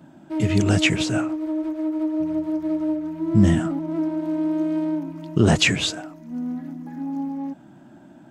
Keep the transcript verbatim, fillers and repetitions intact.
if you let yourself. Now, let yourself.